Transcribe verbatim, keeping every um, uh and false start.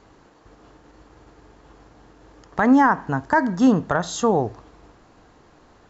понятно как день прошел